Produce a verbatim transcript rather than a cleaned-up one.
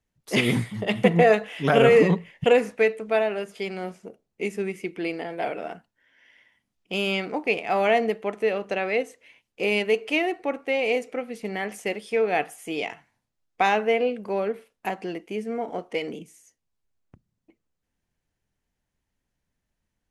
Sí, Re- claro. respeto para los chinos y su disciplina, la verdad. Em, ok, ahora en deporte otra vez. Eh, ¿de qué deporte es profesional Sergio García? ¿Pádel, golf, atletismo o tenis?